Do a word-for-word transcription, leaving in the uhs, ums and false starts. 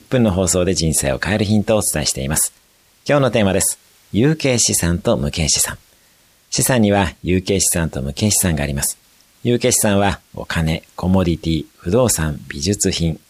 っぷんの放送で人生を変えるヒントをお伝えしています。今日のテーマです。有形資産と無形資産。資産には有形資産と無形資産があります。有形資産はお金、コモディティ、不動産、美術品、